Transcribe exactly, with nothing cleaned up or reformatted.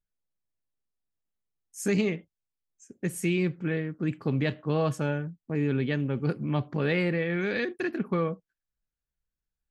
Sí, es simple, podéis cambiar cosas, vais desbloqueando co- más poderes, eh, entrete el juego.